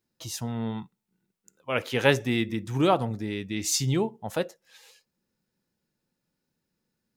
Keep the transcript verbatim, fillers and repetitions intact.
qui sont, voilà, qui restent des, des douleurs, donc des, des signaux en fait.